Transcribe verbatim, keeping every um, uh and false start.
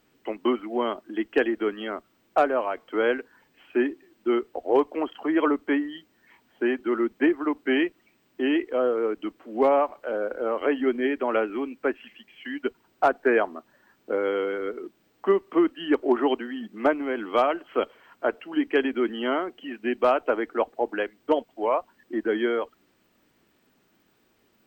dont besoin les Calédoniens à l'heure actuelle, c'est de reconstruire le pays, c'est de le développer et euh, de pouvoir euh, rayonner dans la zone Pacifique Sud à terme. Euh, que peut dire aujourd'hui Manuel Valls à tous les Calédoniens qui se débattent avec leurs problèmes d'emploi? Et d'ailleurs,